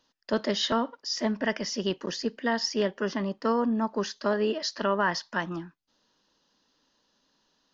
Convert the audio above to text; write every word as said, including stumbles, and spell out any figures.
Tot això sempre que sigui possible si el progenitor no custodi es troba a Espanya.